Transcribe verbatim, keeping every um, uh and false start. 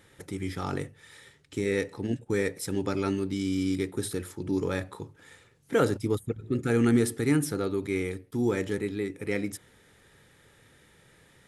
artificiale, che comunque stiamo parlando di che questo è il futuro, ecco. Però se ti posso raccontare una mia esperienza, dato che tu hai già re- realizzato